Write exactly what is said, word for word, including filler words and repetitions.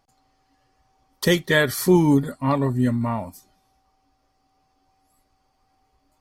Take that food out of your mouth.